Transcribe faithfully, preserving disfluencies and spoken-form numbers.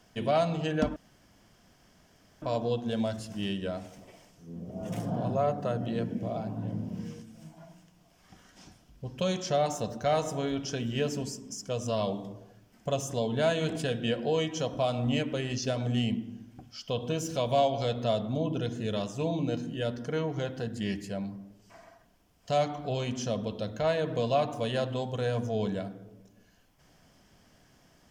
Євангелія паводле Матвія. Хвала Тобі, Пане. У той час, отказуючи, Єсус сказав: «Прославляю Тебе, Ойче, Пан неба і землі, що Ти сховав гэта ад мудрых і разумных і адкрыў гэта дзецям. Так, Ойче, бо такая была Твоя добрая воля.